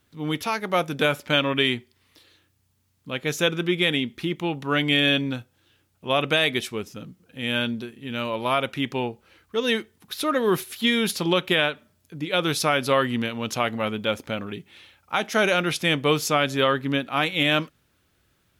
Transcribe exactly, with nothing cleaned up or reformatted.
when we talk about the death penalty, like I said at the beginning, people bring in a lot of baggage with them. And, you know, a lot of people really sort of refuse to look at the other side's argument when talking about the death penalty. I try to understand both sides of the argument. I am